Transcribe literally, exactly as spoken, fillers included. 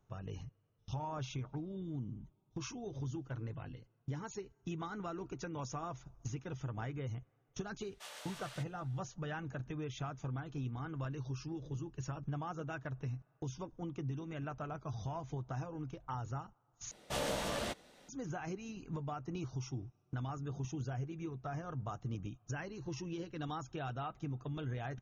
वाले हैं। खाशिऊन, खुशू व खुजू करने वाले। यहाँ से ईमान वालों के चंद औसाफ जिक्र फरमाए गए हैं। चुनाचे उनका पहला वस्फ बयान करते हुए इरशाद फरमाया कि ईमान वाले खुशू व खुजू के साथ नमाज अदा करते हैं। उस वक्त उनके दिलों में अल्लाह ताला का खौफ होता है और उनके आज़ा इसमें ज़ाहिरी व बातिनी खुशू, नमाज में खुशू ज़ाहिरी भी होता है और बातिनी भी। ज़ाहिरी खुशू ये है कि नमाज के आदाब की मुकम्मल रियायत